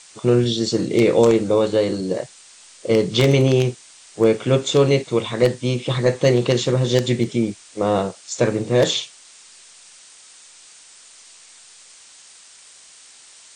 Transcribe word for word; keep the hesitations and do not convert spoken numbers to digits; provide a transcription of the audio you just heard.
تكنولوجيز ال إيه آي اللي هو زي الجيميني وكلود سونيت والحاجات دي. في حاجات تانية كده شبه جات جي بي تي ما استخدمتهاش.